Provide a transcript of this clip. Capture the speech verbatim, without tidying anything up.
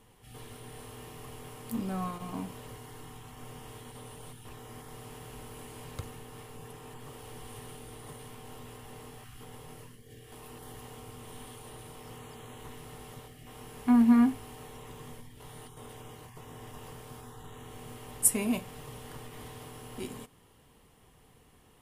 No. Ujú. Sí. Y-